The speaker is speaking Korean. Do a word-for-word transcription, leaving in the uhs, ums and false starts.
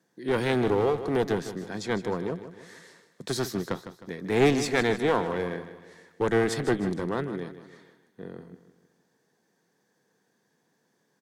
여행으로 꾸며드렸습니다. 한 시간 동안요. 어떠셨습니까? 네, 내일 이 시간에도요, 예, 월요일 새벽입니다만, 네, 어,